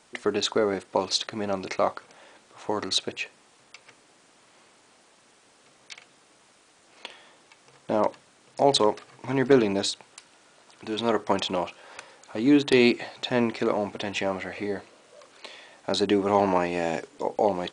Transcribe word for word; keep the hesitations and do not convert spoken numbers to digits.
for the square wave pulse to come in on the clock before it'll switch. Now also, when you're building this, there's another point to note. I used a ten kilo ohm potentiometer here, as I do with all my uh, all my